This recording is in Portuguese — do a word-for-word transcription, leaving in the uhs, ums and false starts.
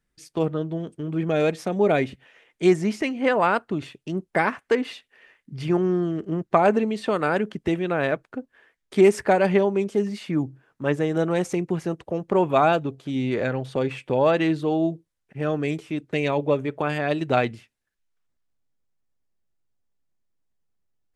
se tornando um, um dos maiores samurais. Existem relatos em cartas de um, um padre missionário que teve na época que esse cara realmente existiu, mas ainda não é cem por cento comprovado que eram só histórias ou realmente tem algo a ver com a realidade.